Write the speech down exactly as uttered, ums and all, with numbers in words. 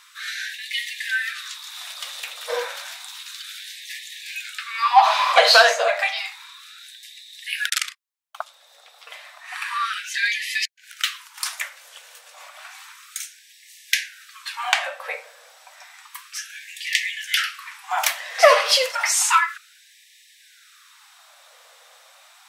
Quick. She looks so